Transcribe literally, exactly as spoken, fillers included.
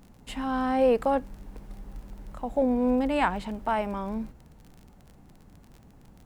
ใช่ก็เขาคงไม่ได้อยากให้ฉันไปมั้ง